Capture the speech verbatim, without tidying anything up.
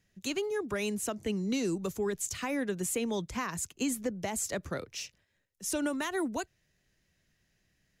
Giving your brain something new before it's tired of the same old task is the best approach. So no matter what